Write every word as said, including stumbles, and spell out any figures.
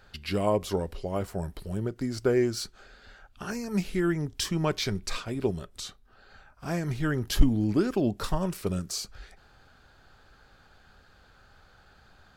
jobs or apply for employment these days, I am hearing too much entitlement. I am hearing too little confidence.